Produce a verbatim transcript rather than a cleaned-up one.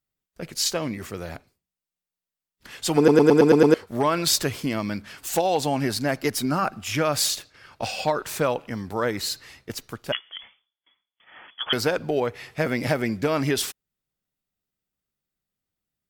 They could stone you for that. So when the runs to him and falls on his neck, it's not just a heartfelt embrace, it's protection. Because that boy, having having done his